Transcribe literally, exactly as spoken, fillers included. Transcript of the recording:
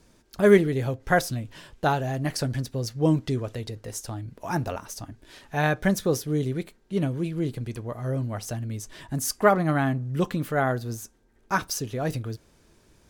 I really, really hope personally that uh, next time Principles won't do what they did this time and the last time. Uh, Principles really, we you know, we really can be the, our own worst enemies. And scrabbling around looking for ours was absolutely, I think, was